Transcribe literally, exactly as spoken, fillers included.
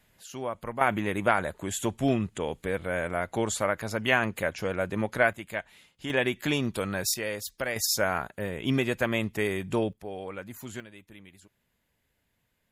Sua probabile rivale a questo punto per la corsa alla Casa Bianca, cioè la democratica Hillary Clinton, si è espressa eh, immediatamente dopo la diffusione dei primi risultati.